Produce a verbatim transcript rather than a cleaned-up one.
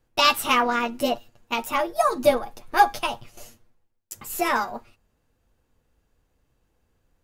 That's how I did it. That's how you'll do it. Okay. So,